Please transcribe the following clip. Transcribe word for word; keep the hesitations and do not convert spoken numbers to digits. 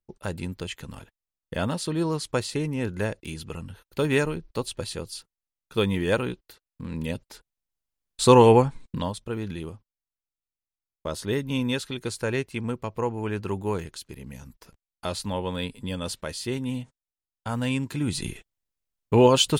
один точка ноль. И она сулила спасение для избранных. Кто верует, тот спасется. Кто не верует — нет. Сурово, но справедливо. Последние несколько столетий мы попробовали другой эксперимент, основанный не на спасении, а на инклюзии. Вот что